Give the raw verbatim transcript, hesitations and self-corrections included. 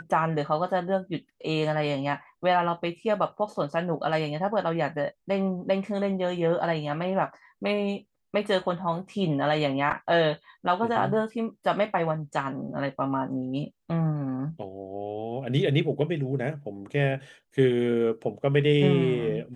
จันทร์หรือเขาก็จะเลือกหยุดเองอะไรอย่างเงี้ยเวลาเราไปเที่ยวแบบพวกสวนสนุกอะไรอย่างเงี้ยถ้าเกิดเราอยากจะเล่นเล่นเครื่องเล่นเยอะๆอะไรอย่างเงี้ยไม่แบบไม่ไม่เจอคนท้องถิ่นอะไรอย่างเงี้ยเออเราก็จะอือฮึเลือกที่จะไม่ไปวันจันทร์อะไรประมาณนี้อืมอ๋ออันนี้อันนี้ผมก็ไม่รู้นะผมแค่คือผมก็ไม่ได้อืม